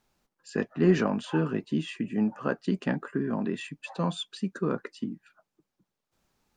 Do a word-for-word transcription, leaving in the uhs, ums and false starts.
Cette légende serait issue d'une pratique incluant des substances psychoactives.